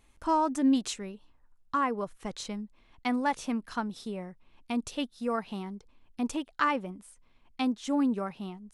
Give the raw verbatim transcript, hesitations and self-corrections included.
Call Dmitri. I will fetch him, and let him come here, and take your hand, and take Ivan's, and join your hands.